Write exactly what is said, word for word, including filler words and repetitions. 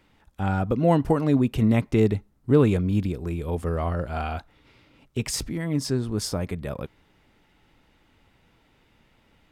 Uh, but more importantly, we connected really immediately over our uh, experiences with psychedelics.